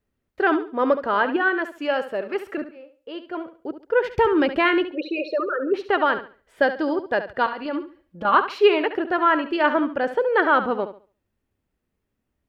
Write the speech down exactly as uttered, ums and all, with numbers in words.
अत्र मम कार्यानस्य सर्विस् कृते एकम् उत्कृष्टं मेकानिक् विशेषम् अन्विष्टवान्। स तु तत् कार्यं दाक्ष्येण कृतवान् इति अहं प्रसन्नः अभवम्।